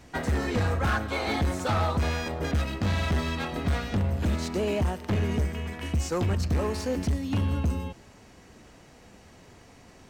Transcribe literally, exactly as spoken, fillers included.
To your rockin' soul. Each day I feel so much closer to you.